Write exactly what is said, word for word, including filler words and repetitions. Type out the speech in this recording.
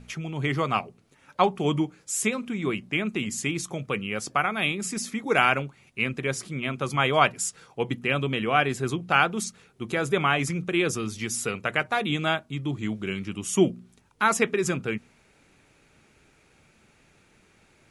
no regional. Ao todo, cento e oitenta e seis companhias paranaenses figuraram entre as quinhentas maiores, obtendo melhores resultados do que as demais empresas de Santa Catarina e do Rio Grande do Sul. As representantes